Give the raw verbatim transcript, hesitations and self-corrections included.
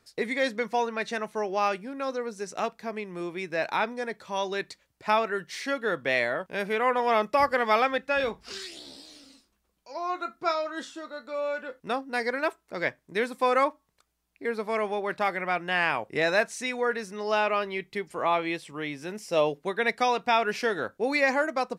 If you guys have been following my channel for a while, you know there was this upcoming movie that I'm gonna call it Powdered Sugar Bear. If you don't know what I'm talking about, let me tell you. Oh, the powdered sugar good. No, not good enough? Okay, there's a photo. Here's a photo of what we're talking about now. Yeah, that C word isn't allowed on YouTube for obvious reasons, so we're gonna call it powdered sugar. Well, we had heard about the